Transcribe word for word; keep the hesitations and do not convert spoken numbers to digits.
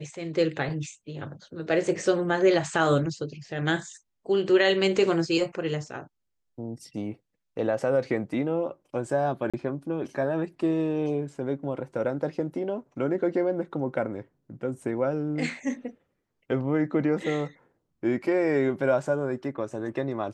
presente del país, digamos. Me parece que somos más del asado nosotros, o sea, más culturalmente conocidos por el asado. Mm, sí, el asado argentino, o sea, por ejemplo, cada vez que se ve como restaurante argentino, lo único que vende es como carne. Entonces igual es muy curioso. ¿De qué? Pero asado de qué cosa, de qué animal.